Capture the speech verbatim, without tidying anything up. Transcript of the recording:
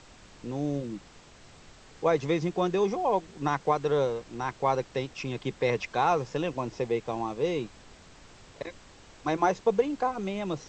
Não... Ué, de vez em quando eu jogo na quadra, na quadra que tem, tinha aqui perto de casa. Você lembra quando você veio cá uma vez? É, mas mais pra brincar mesmo, assim.